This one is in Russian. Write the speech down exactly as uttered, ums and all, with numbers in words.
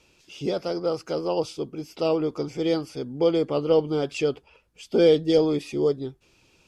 Я тогда сказал, что представлю конференции более подробный отчет, что я делаю сегодня.